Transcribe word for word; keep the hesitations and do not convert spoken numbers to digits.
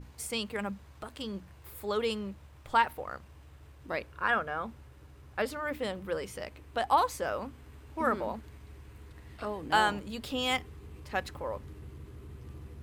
sink. You're on a fucking floating platform. Right. I don't know. I just remember feeling really sick. But also, horrible. Mm-hmm. Oh, no. Um, you can't touch coral